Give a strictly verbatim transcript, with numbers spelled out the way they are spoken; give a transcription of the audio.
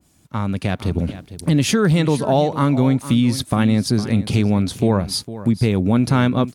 on the cap table. And Assure handles all ongoing fees, finances, and K ones for us. We pay a one-time upfront